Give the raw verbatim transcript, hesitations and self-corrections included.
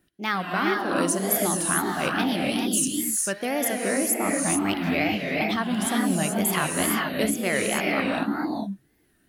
Now, Bronco is a small town by any means, but there is a very small crime right here, and having something like this happen is very abnormal.